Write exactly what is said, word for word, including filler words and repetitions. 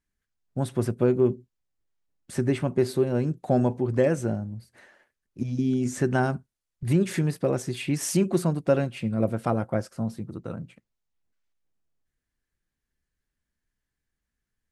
Vamos supor, você pega, você deixa uma pessoa em coma por dez anos e você dá vinte filmes para ela assistir, cinco são do Tarantino. Ela vai falar quais que são os cinco do Tarantino.